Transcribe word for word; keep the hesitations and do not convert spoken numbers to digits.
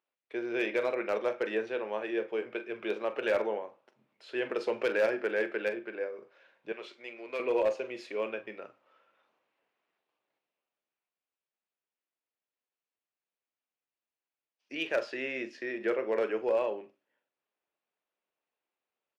que se dedican a arruinar la experiencia nomás y después empe- empiezan a pelear nomás. Siempre son peleas y peleas y peleas y peleas. Ya no sé, ninguno de los dos hace misiones ni nada. Hija, sí, sí, yo recuerdo, yo jugaba aún.